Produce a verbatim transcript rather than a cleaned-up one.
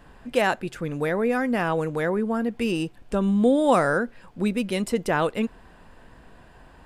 gap between where we are now and where we want to be, the more we begin to doubt and